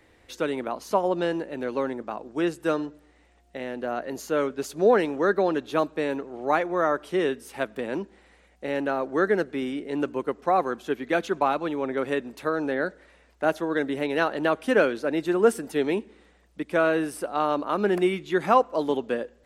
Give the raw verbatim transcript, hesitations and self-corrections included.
studying about Solomon, and they're learning about wisdom. And uh, and so this morning, we're going to jump in right where our kids have been, and uh, we're going to be in the book of Proverbs. So if you've got your Bible and you want to go ahead and turn there, that's where we're going to be hanging out. And now, kiddos, I need you to listen to me, because um, I'm going to need your help a little bit